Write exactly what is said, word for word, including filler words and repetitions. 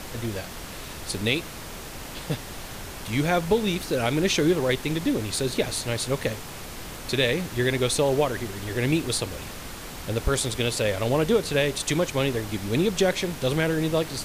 I do that. I said, Nate, do you have beliefs that I'm going to show you the right thing to do? And he says, yes. And I said, okay, today you're going to go sell a water heater and you're going to meet with somebody. And the person's going to say, I don't want to do it today. It's too much money. They're going to give you any objection. Doesn't matter any like this,